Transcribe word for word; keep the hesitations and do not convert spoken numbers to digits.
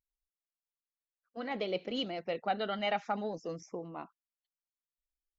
Una delle prime, per quando non era famoso, insomma.